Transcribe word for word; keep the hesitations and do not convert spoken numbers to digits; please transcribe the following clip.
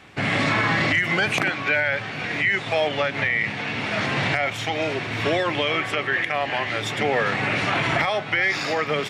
You mentioned that you, Paul Ledney, have sold four loads of your comm on this tour. How big were those